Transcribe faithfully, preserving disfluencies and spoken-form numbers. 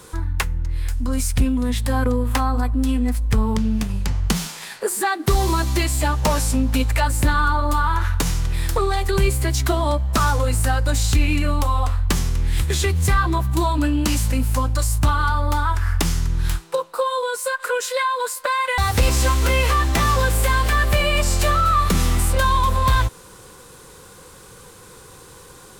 близьким лиш дарувала дні невтомні. Задуматися осінь підказала, ледь листячко опало й задощило. Життя, мов пломенистий фотоспалах, по колу закружляло сперед. Навіщо пригадалося, навіщо?